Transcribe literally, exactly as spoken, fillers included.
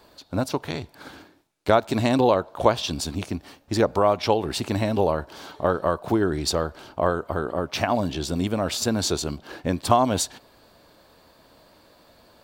And that's okay. God can handle our questions, and he can, he's got broad shoulders. He can handle our, our, our queries, our, our, our, our challenges, and even our cynicism. And Thomas,